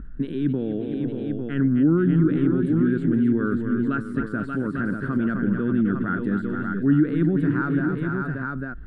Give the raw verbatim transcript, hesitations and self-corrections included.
able, able, and were you able to do this when you were less successful or kind of coming up and building your practice? Were you able to have that?